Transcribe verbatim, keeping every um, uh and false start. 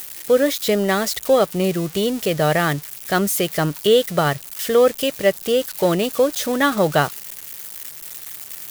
पुरुष जिम्नास्ट को अपने रूटीन के दौरान कम से कम एक बार फ्लोर के प्रत्येक कोने को छूना होगा।